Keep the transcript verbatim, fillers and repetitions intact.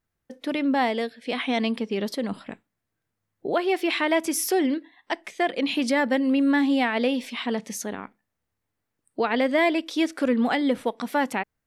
توتر بالغ في أحيان كثيرة أخرى، وهي في حالات السلم أكثر انحجاباً مما هي عليه في حالة الصراع. وعلى ذلك يذكر المؤلف وقفات